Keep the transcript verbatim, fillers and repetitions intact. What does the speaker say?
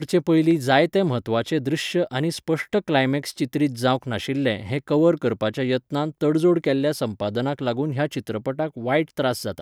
करचे पयलीं जायते म्हत्वाचे दृश्य आनी स्पश्ट क्लायमॅक्स चित्रीत जावंक नाशिल्ले हें कव्हर करपाच्या यत्नांत तडजोड केल्ल्या संपादनाक लागून ह्या चित्रपटाक वायट त्रास जाता.